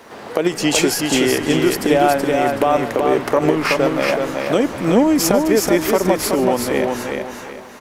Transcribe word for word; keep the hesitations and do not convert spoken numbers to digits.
политические, индустриальные, банковые, промышленные, ну и, ну и соответственно, информационные.